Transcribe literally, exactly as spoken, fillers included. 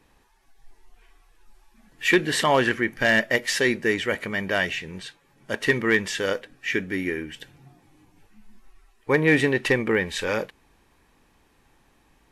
Should the size of repair exceed these recommendations, a timber insert should be used. When using a timber insert,